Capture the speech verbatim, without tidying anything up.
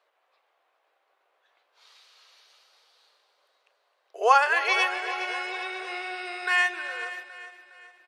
وإن